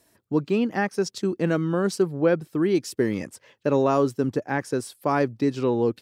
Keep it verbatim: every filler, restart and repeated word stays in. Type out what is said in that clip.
will gain access to an immersive Web three experience that allows them to access five digital locations